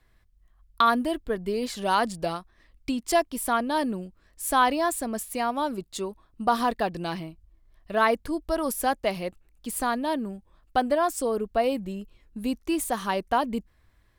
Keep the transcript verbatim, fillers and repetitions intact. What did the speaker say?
ਆਂਧਰਾ ਪ੍ਰਦੇਸ਼ ਰਾਜ ਦਾ ਟੀਚਾ ਕਿਸਾਨਾਂ ਨੂੰ ਸਾਰੀਆਂ ਸਮੱਸਿਆਵਾਂ ਵਿੱਚੋਂ ਬਾਹਰ ਕੱਢਣਾ ਹੈ, ਰਾਏਥੂ ਭਰੋਸਾ ਤਹਿਤ ਕਿਸਾਨਾਂ ਨੂੰ ਪੰਦਰਾਂ ਸੌ ਰੁਪਏ, ਦੀ ਵਿੱਤੀ ਸਹਾਇਤਾ ਦਿੱਤੀ